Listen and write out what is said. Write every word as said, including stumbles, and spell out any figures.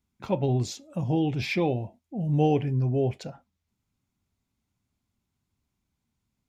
Cobbles are hauled ashore or moored in the water.